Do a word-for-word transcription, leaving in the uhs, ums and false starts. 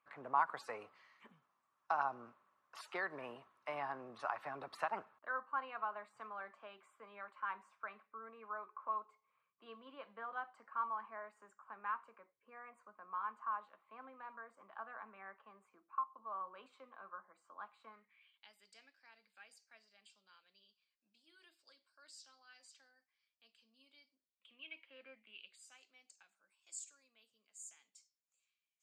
democracy um, scared me and I found upsetting. There were plenty of other similar takes. The New York Times' Frank Bruni wrote, quote, "The immediate buildup to Kamala Harris's climactic appearance with a montage of family members and other Americans who palpable elation over her selection as the Democratic vice presidential nominee beautifully personalized her and commuted, communicated the excitement of her history-making ascent.